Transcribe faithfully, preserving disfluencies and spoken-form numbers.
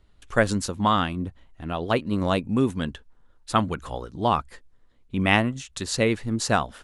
presence of mind, and a lightning-like movement, some would call it luck, he managed to save himself